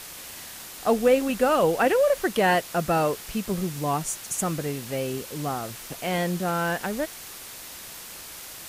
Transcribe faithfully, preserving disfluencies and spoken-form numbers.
away we go. I don't want to forget about people who've lost somebody they love. And uh, I read